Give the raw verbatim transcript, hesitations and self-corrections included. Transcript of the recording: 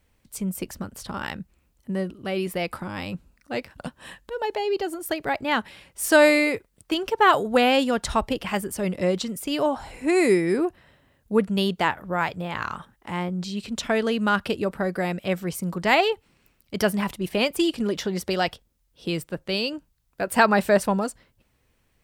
it's in six months' time. And the lady's there crying, like, oh, but my baby doesn't sleep right now. So think about where your topic has its own urgency or who would need that right now. And you can totally market your program every single day. It doesn't have to be fancy. You can literally just be like, here's the thing. That's how my first one was.